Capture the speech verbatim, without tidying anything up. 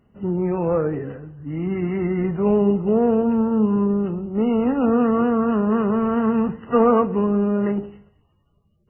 ويزيدهم من فضله